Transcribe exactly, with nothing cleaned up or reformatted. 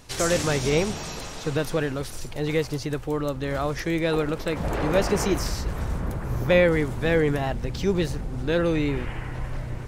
started my game, so that's what it looks like. As you guys can see the portal up there, I'll show you guys what it looks like. You guys can see it's very very mad. The cube is literally